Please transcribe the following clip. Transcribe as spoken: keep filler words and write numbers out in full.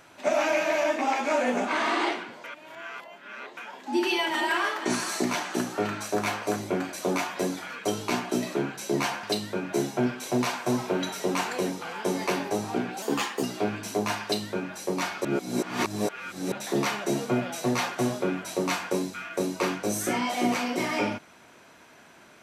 Divina Nara.